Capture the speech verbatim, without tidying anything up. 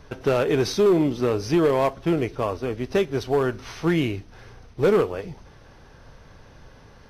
But, uh, it assumes uh, zero opportunity cost. So if you take this word free literally,